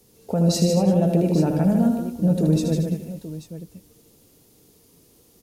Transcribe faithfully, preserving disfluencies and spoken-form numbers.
Cuando se llevaron la película a Canadá, no tuve suerte.